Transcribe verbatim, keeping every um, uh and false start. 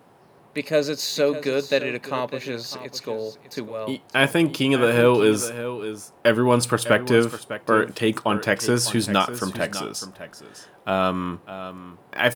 Because it's so because good it's that so it accomplishes, that it accomplishes its goal its too well. I think King of the Hill is, Hill is everyone's perspective, everyone's perspective or take on Texas, take on who's Texas, not from who's Texas. Not from Texas. Um, um, I